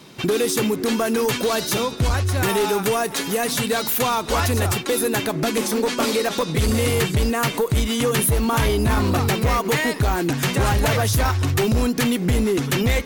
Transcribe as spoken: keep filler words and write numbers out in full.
Ndoleshe mutumba no kwacho Nalelo bwacho yashira kufwa kwacho na chipeze na kabage chingo pangera po bine binako ili yonse my number Takwabo kukana Wala basha umuntu ni bini